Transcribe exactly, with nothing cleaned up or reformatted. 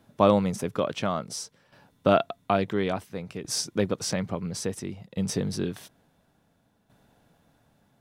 by all means they've got a chance. But I agree. I think it's they've got the same problem as City in terms of